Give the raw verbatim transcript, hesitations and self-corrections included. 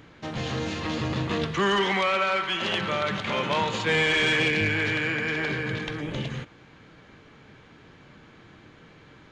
Pour moi la vie va commencer.